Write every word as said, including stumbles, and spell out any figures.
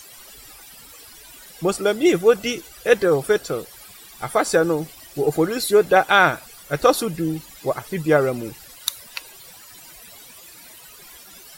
Muslimni vodi Eid Fitr afahyɛ no wɔ oforisuo da a ɛtɔ so du wɔ afe biara mu.